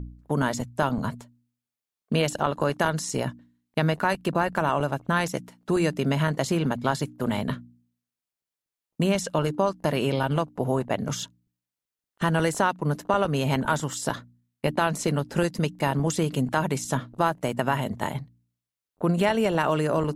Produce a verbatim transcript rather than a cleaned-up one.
punaiset tangat. Mies alkoi tanssia, ja me kaikki paikalla olevat naiset tuijotimme häntä silmät lasittuneina. Mies oli poltteri-illan loppuhuipennus. Hän oli saapunut palomiehen asussa ja tanssinut rytmikkään musiikin tahdissa vaatteita vähentäen. Kun jäljellä oli ollut